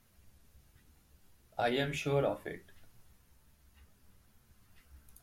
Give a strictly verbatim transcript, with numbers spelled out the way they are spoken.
I am sure of it.